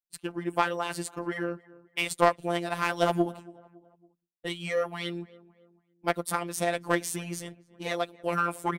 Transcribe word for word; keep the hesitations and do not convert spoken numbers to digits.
can revitalize his career and start playing at a high level. The year when Michael Thomas had a great season, he had like one hundred forty